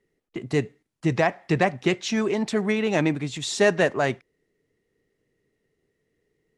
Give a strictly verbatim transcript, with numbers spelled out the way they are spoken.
Did did that did that get you into reading? I mean, because you said that like